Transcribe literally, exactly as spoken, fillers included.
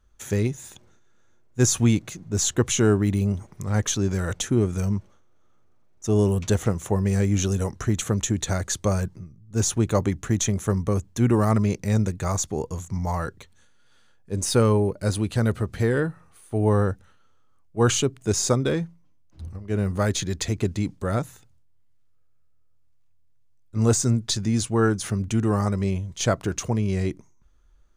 faith. This week, the scripture reading, actually there are two of them. It's a little different for me. I usually don't preach from two texts, but this week I'll be preaching from both Deuteronomy and the Gospel of Mark. And so as we kind of prepare for worship this Sunday, I'm going to invite you to take a deep breath and listen to these words from Deuteronomy chapter twenty-eight,